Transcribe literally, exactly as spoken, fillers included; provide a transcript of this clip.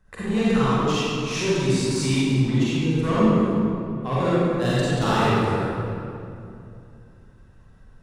Can yet how much should he succeed in reaching the throne room, other than to die with her?